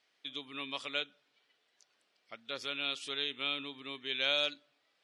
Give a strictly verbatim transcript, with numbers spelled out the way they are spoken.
بن مخلد حدثنا سليمان بن بلال